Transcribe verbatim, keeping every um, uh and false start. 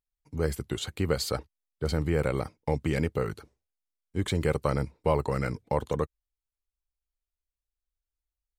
veistetyssä kivessä ja sen vierellä on pieni pöytä. Yksinkertainen, valkoinen, ortodoksi.